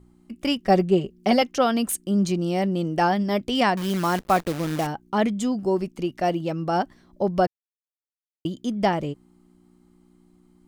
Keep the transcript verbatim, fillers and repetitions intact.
Gayatri Kharge electronics engineer ನಿಂದ ನಟಿಯಾಗಿ ಮಾರ್ಪಾಟುಗೊಂಡ ಅರ್ಜು ಗೋವಿತ್ರಿಕರ್ ಎಂಬ ಒಬ್ಬ ಇದ್ದಾರೆ.